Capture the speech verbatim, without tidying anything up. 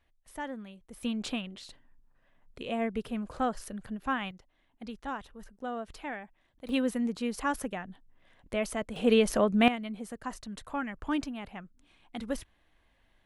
Suddenly the scene changed. The air became close and confined, and he thought, with a glow of terror, that he was in the Jew's house again. There sat the hideous old man in his accustomed corner, pointing at him, and whispering.